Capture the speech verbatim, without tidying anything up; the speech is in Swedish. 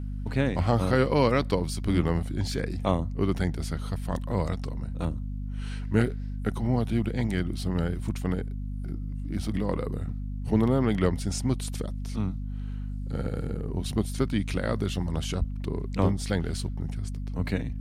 Okay. Och han skär ju örat av sig på grund av en tjej. Ja. Och då tänkte jag så här, skär fan örat av mig. Ja. Men jag, jag kommer ihåg att jag gjorde en grej som jag fortfarande är så glad över. Hon har nämligen glömt sin smutstvätt. Mm. Uh, och smutstvätt är ju kläder som man har köpt och ja. Den slängde i sopnedkastet. Okej. Okay.